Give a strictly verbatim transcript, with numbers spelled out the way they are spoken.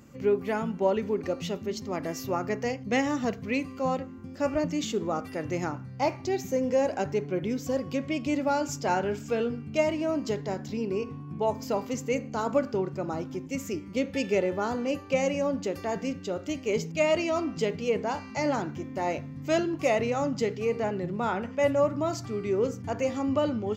Programme Bollywood गपशप विच तुहाडा स्वागत है। मैं हां हरप्रीत कौर। खबरां दी शुरुआत करदे हां। एक्टर, सिंगर अते producer Gippy Grewal starrer film carry on जट्टा थ्री ने बॉक्स ऑफिस ते ताबड़तोड़ कमाई कीती सी। गिप्पी गिरवाल ने कैरी ऑन जट्टा दी चौथी किश्त कैरी ऑन जट्टिए दा ऐलान कीता है। फिल्म कैरी ऑन जट्टिए दा निर्माण पैनोरमा स्टूडियोज अते हंबल